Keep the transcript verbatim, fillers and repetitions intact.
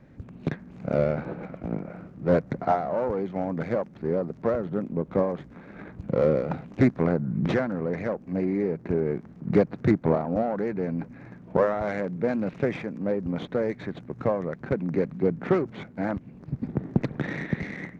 uh, that I always wanted to help the other president because uh, people had generally helped me to get the people I wanted, and where I had been efficient and made mistakes, it's because I couldn't get good troops. And